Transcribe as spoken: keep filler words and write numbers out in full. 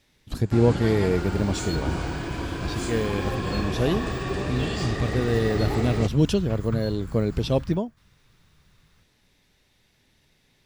Objetivo que, que tenemos que llevar. Así que lo tenemos ahí. Y aparte de, de afinarnos mucho, llegar con el, con el peso óptimo.